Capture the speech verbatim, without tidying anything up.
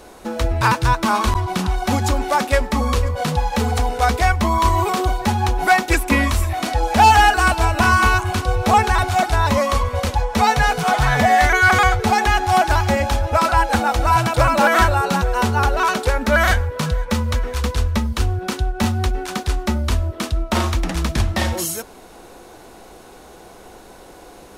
Ah ah ah, kuchumpa kempu, kuchumpa kempu, ventiskis, la la la la, ona kona he, ona kona he, ona kona he, la la la la la la la la la la la tempe.